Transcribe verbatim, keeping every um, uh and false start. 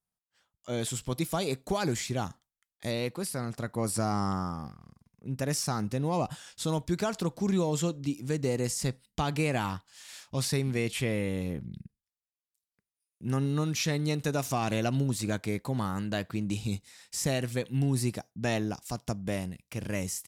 eh, su Spotify e quale uscirà. E questa è un'altra cosa interessante, nuova. Sono più che altro curioso di vedere se pagherà o se invece non, non c'è niente da fare, è la musica che comanda e quindi serve musica bella, fatta bene, che resti.